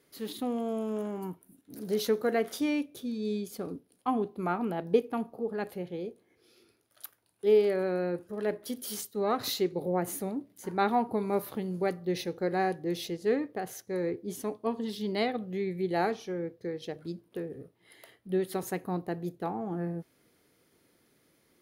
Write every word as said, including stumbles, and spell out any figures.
Ce sont des chocolatiers qui sont en Haute-Marne, à Bettencourt-la-Ferrée. Et euh, pour la petite histoire, chez Broisson, c'est marrant qu'on m'offre une boîte de chocolat de chez eux parce qu'ils sont originaires du village que j'habite, deux cent cinquante habitants. Euh,